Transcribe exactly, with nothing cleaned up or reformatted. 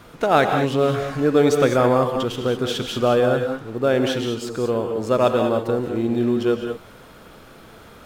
Tak, może nie do Instagrama, chociaż tutaj też się przydaje. Wydaje mi się, że skoro zarabiam na tym i inni ludzie